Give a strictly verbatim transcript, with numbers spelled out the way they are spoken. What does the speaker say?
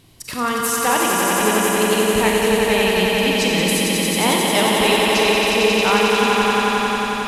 Kind study reveals the impact of being Indigenous and L G B T I Q